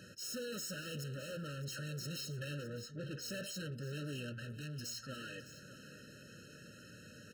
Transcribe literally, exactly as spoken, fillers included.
Suicides of hormone transition members, with exception of beryllium, have been described.